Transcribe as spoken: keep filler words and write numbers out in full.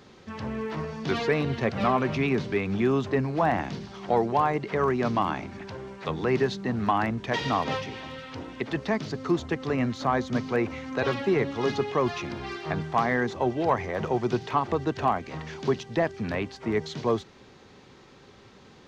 The same technology is being used in W A N, or Wide Area Mine, the latest in mine technology. It detects acoustically and seismically that a vehicle is approaching and fires a warhead over the top of the target, which detonates the explosive.